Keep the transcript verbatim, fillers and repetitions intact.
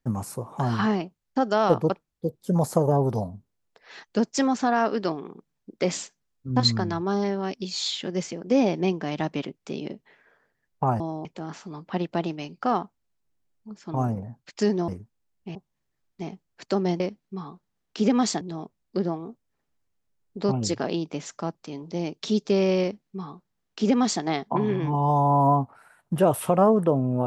います。はい。はい。ただ、わど、どっちも皿うどん。どっちも皿うどんです。う確か名ん。前は一緒ですよ。で、麺が選べるっていう。はい。えっと、そのパリパリ麺か、そのはい。普通の、はい。えね、太麺で、まあ、聞いてましたの、うどん。どっはい。ちがいいですかっていうんで、聞いて、まあ、聞いてましたね。うん。ああ、じゃあ、皿うどんは